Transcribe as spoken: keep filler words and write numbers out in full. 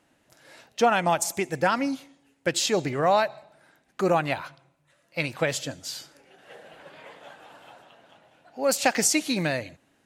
Jono might spit the dummy, but she'll be right. Good on ya. Any questions? What does chuck a sickie mean?